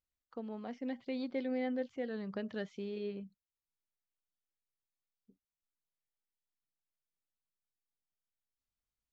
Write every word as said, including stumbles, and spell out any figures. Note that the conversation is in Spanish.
como más que una estrellita iluminando el cielo, lo encuentro así.